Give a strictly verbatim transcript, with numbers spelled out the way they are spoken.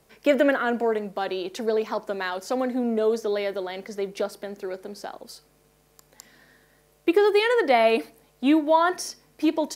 Give them an onboarding buddy to really help them out, someone who knows the lay of the land because they've just been through it themselves. Because at the end of the day, you want people